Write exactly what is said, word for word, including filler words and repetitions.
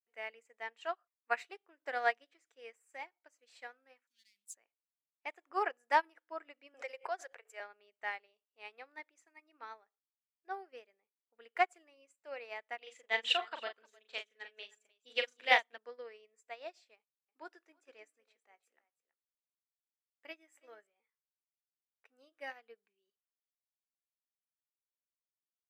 Алисы Даншо вошли культурологические эссе, посвященные Флоренции. Этот город с давних пор любим далеко за пределами Италии, и о нем написано немало. Но уверены, увлекательные истории от Алисы Даншо об этом замечательном месте, ее взгляд на былое и настоящее, будут интересны читателям. Предисловие. Книга о любви.